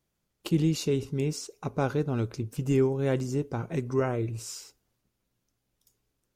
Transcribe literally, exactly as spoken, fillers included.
Kelly Shae Smith apparaît dans le clip vidéo réalisé par Ed Griles.